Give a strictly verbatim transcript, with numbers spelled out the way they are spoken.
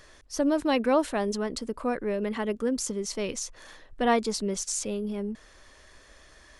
Some of my girlfriends went to the courtroom and had a glimpse of his face, but I just missed seeing him.